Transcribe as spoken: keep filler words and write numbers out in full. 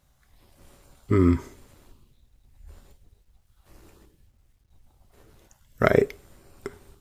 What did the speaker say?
Mm, right.